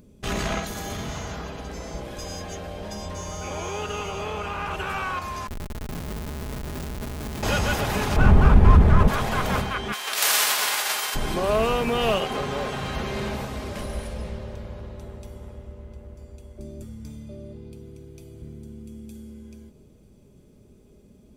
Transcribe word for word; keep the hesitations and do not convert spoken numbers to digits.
まあまあだな。